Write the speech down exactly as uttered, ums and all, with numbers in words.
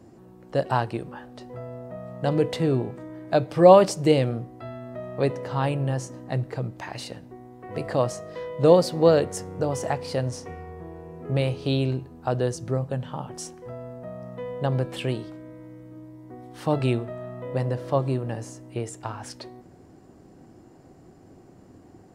the argument. Number two, approach them with kindness and compassion, because those words, those actions may heal others' broken hearts. Number three, forgive when the forgiveness is asked.